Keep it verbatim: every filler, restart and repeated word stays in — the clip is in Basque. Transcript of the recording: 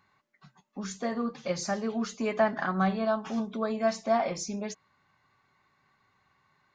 Uste dut esaldi guztietan amaieran puntua idaztea ezinbestekoa dela.